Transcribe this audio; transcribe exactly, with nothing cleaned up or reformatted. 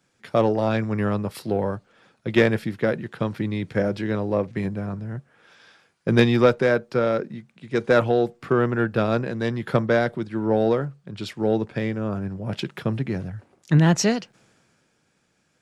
cut a line when you're on the floor. Again, if you've got your comfy knee pads, you're going to love being down there. And then you let that, uh, you, you get that whole perimeter done, and then you come back with your roller and just roll the paint on and watch it come together. And that's it.